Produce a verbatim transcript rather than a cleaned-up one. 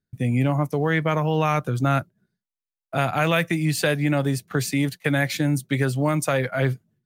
thing. You don't have to worry about a whole lot. There's not. Uh, I like that you said, you know, these perceived connections, because once I, I